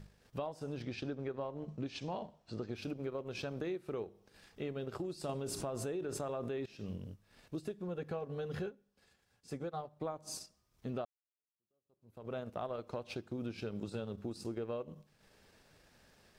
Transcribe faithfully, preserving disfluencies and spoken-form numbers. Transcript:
weil sie nicht geschrieben geworden, Lishma, es ist doch geschrieben geworden, Shem Deifro. Im in Chusam ist Fazer Saladation. Wo steht man mit der Kar Minche? Sie gewinnen einen Platz in der verbrennt alle Kotsche Kudische, wo sie einen Puzzle geworden.